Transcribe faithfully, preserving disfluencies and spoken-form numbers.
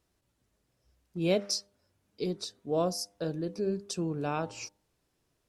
Yet it was a little too large.